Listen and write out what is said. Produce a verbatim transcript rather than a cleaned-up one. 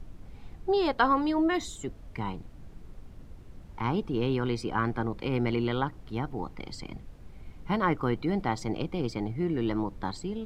Mie tahon miun mössykkäin. Äiti ei olisi antanut Eemelille lakkia vuoteeseen. Hän aikoi työntää sen eteisen hyllylle, mutta silti